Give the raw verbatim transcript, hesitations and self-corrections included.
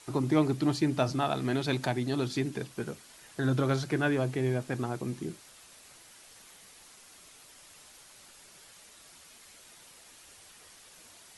contigo, aunque tú no sientas nada, al menos el cariño lo sientes, pero en el otro caso es que nadie va a querer hacer nada contigo.